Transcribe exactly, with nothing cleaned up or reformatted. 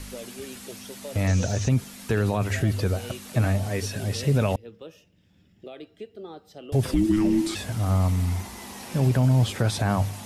And I think there's a lot of truth to that. And I, I, I say that all. Hopefully we don't, um, you know, we don't all stress out.